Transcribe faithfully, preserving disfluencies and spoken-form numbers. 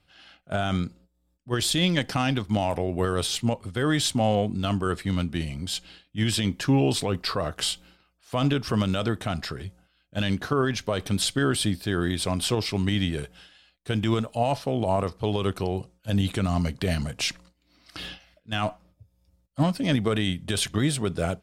Um, we're seeing a kind of model where a sm- very small number of human beings using tools like trucks, funded from another country and encouraged by conspiracy theories on social media, can do an awful lot of political and economic damage. Now, I don't think anybody disagrees with that,